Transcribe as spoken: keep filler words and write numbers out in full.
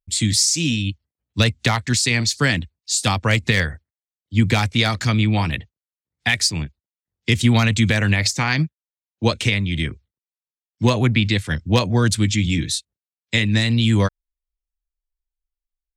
to see, like Doctor Sam's friend, stop right there. You got the outcome you wanted. Excellent. If you want to do better next time, what can you do? What would be different? What words would you use? And then you are